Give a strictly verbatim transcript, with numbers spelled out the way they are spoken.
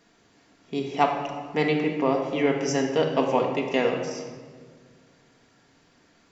He helped many people he represented avoid the gallows.